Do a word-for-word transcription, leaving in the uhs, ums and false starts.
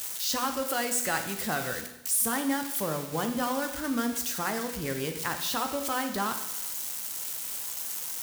Shopify's got you covered. Sign up for a one dollar per month trial period at Shopify dot com.